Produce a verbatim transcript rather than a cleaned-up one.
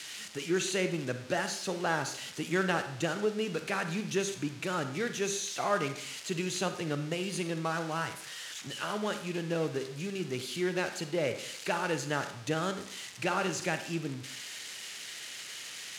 that you're saving the best to last, that you're not done with me, but God, you've just begun. You're just starting to do something amazing in my life. And I want you to know that you need to hear that today. God is not done. God has got even